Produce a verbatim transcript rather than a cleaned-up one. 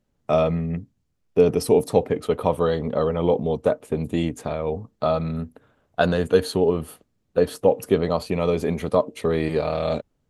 Um, the the sort of topics we're covering are in a lot more depth and detail. Um, and they've they've sort of they've stopped giving us, you know, those introductory uh